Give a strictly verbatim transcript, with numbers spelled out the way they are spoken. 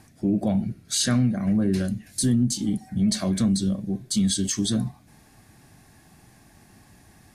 湖广襄阳卫人，字云集，明朝政治人物、进士出身。